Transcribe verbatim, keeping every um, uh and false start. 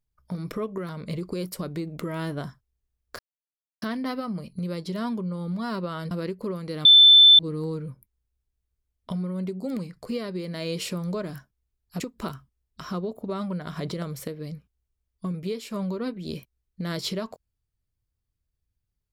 omu program erikwetwa Big Brother. Kandi abamwe nibagira ngu n'omwe abantu abarikuronderera bururu. Omurundi gumwe kuyabiye nayeshongora acupa ahabw'okuba ngu nahagira Museveni. Omu byeshongoro bye nakira